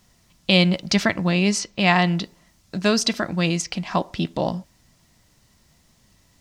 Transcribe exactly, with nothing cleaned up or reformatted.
in different ways, and those different ways can help people.